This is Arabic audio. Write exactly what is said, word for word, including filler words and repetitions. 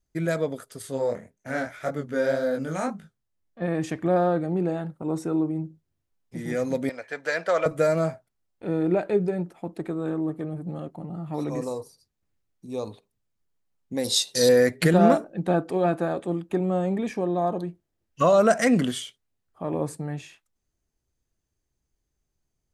دي اللعبة باختصار. ها حابب آه، نلعب؟ آه شكلها جميلة يعني، خلاص يلا بينا. مفيش يلا مشكلة. بينا. تبدأ انت ولا أبدأ انا؟ آه لا، ابدأ انت، حط كده يلا كلمة في دماغك وانا هحاول اجس. خلاص يلا. ماشي. آه انت كلمة. انت هتقول هت- هتقول كلمة انجليش ولا عربي؟ اه لا انجلش. خلاص ماشي.